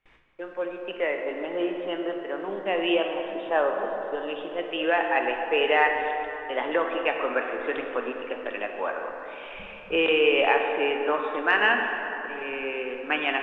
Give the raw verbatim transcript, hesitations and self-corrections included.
Política desde el mes de diciembre, pero nunca habíamos usado oposición legislativa a la espera de las lógicas conversaciones políticas para el acuerdo. Eh, hace dos semanas, eh, mañana